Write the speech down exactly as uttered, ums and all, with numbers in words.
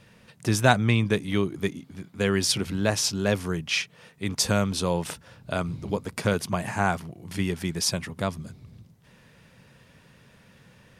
Does that mean that you that there is sort of less leverage in terms of um, what the Kurds might have via via the central government?